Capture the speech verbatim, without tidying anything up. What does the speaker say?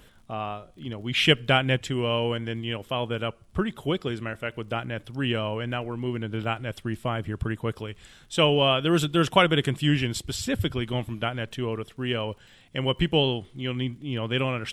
Uh, you know, we shipped dot net two point oh and then, you know, followed that up pretty quickly, as a matter of fact, with dot net three point oh, and now we're moving into dot net three point five here pretty quickly. So uh, there was a, there was quite a bit of confusion, specifically going from dot net two point oh to three point oh, and what people, you know, need, you know, they don't understand